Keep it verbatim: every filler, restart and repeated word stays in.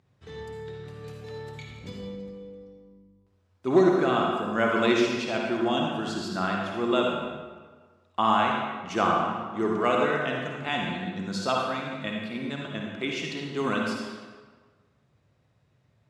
The Word of God from Revelation chapter one, verses nine through eleven. I, John, your brother and companion in the suffering and kingdom and patient endurance